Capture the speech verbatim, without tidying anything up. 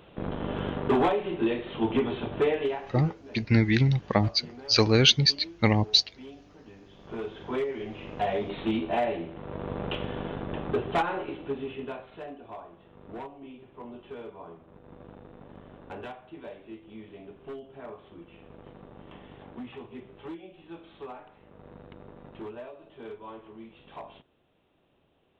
Підневільна праця, залежність, рабство. The fan is positioned at center height, one meter from the turbine, and activated using the full power switch. We shall give three inches of slack to allow the turbine to reach top speed.